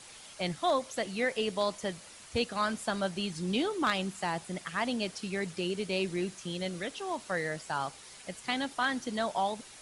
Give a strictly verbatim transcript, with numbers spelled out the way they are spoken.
in hopes that you're able to take on some of these new mindsets and adding it to your day-to-day routine and ritual for yourself. It's kind of fun to know all